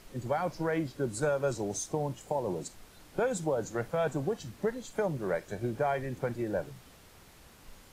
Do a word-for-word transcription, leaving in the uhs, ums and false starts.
into outraged observers or staunch followers. Those words refer to which British film director who died in twenty eleven?